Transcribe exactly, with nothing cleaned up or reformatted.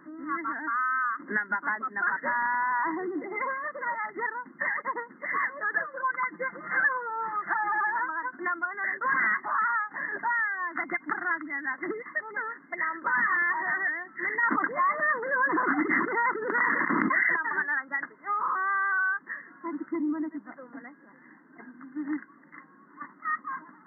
Napaka. Napaka. Napaka. Tutup muna dyan. Nambang na rin. Gajak perang yan natin. Nambang. Menambang yan. Nambang na lang ganti. Cantik dari mana coba?